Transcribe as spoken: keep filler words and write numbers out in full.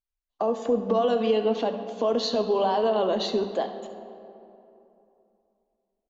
El futbol havia agafat força volada a la ciutat.